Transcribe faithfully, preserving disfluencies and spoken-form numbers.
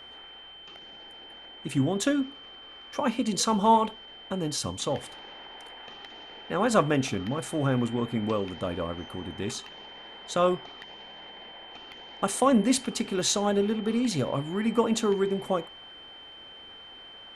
If you want to, try hitting some hard and then some soft. Now, as I've mentioned, my forehand was working well the day that I recorded this, so I find this particular side a little bit easier. I've really got into a rhythm quite